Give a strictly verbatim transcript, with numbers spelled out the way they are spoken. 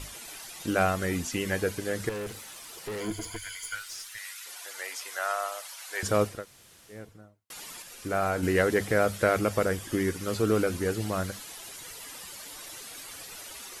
la medicina, ya tendrían que haber eh, especialistas en, en medicina de esa otra moderna. La ley habría que adaptarla para incluir no solo las vidas humanas,